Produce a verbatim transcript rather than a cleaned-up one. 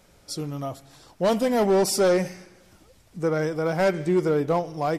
soon enough. One thing I will say that I that I had to do that I don't like